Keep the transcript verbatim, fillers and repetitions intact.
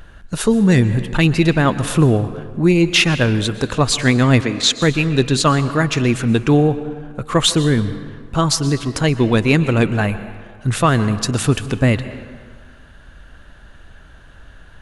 The full moon had painted about the floor weird shadows of the clustering ivy, spreading the design gradually from the door, across the room, past the little table where the envelope lay, and finally to the foot of the bed.